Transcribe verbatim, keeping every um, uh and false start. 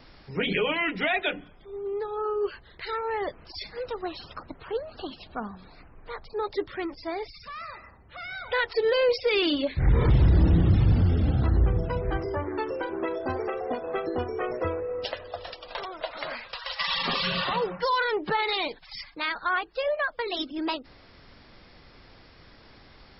Real dragon! No, Parrot. I wonder where she got the princess from. That's not a princess. That's Lucy! Oh, Gordon Bennett! Now, I do not believe you meant...